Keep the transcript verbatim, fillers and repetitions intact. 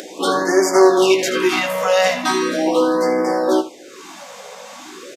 There's no need to be afraid.